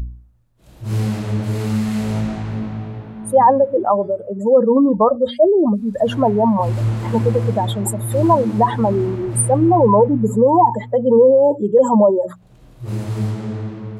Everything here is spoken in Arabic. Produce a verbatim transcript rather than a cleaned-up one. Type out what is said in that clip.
في عندك الاخضر اللي هو الرومي برضو حلو وما بيبقاش مليان ميه. احنا كده كده عشان صفينا اللحمه من السمنه والمواد الدهنيه هتحتاج ان هي يجي لها ميه.